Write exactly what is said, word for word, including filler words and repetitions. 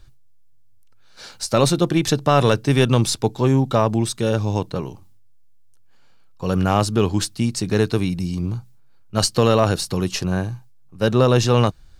Stalo se to prý před pár lety v jednom z pokojů kábulského hotelu. Kolem nás byl hustý cigaretový dým, na stole lahev stoličné, vedle ležel na